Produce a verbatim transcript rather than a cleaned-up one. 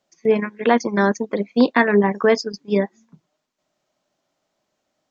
Estuvieron relacionados entre sí a lo largo de sus vidas.